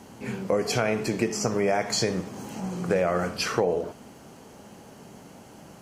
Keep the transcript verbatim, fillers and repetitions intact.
or trying to get some reaction, they are a troll.